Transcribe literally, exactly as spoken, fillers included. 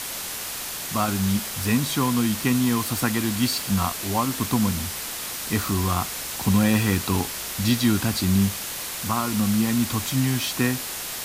バールに全焼の生贄を捧げる儀式が終わるとともに、エフーはこの衛兵と侍従たちにバールの宮に突入して